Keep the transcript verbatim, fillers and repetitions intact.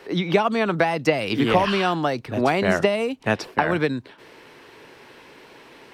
you got me on a bad day. If you yeah, called me on like Wednesday, fair. That's fair. I would have been